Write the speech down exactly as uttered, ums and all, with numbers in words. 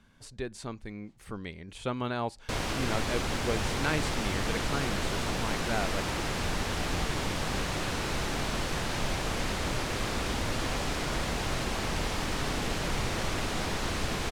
did something for me, and someone else, you know, that was nice to me or did a kindness or something like that, like,